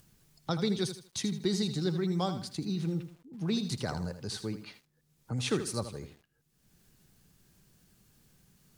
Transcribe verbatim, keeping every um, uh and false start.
I've been just too busy delivering mugs to even read Galnet this week. I'm sure it's lovely.